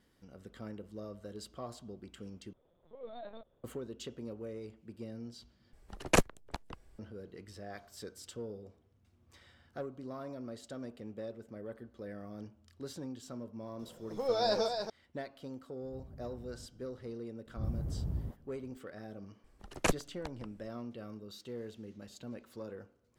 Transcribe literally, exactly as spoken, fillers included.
of the kind of love that is possible between two before the chipping away begins. Manhood exacts its toll. I would be lying on my stomach in bed with my record player on, listening to some of Mom's forty-fives, Nat King Cole, Elvis, Bill Haley and the Comets, waiting for Adam. Just hearing him bound down those stairs made my stomach flutter.